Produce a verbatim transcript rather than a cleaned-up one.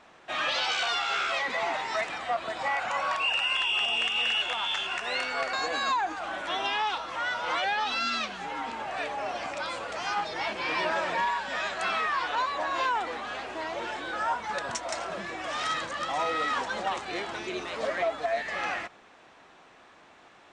Did he make sure?